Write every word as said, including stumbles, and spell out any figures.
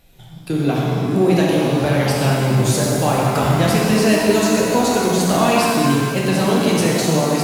Kyllä, muitakin kuin pelkästään niin se paikka. Ja sitten se, että jos kosketuksesta aistii, että se onkin seksuaalista,